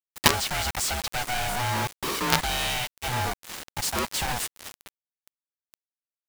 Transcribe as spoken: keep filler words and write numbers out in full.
This music seems to be very well. It's not too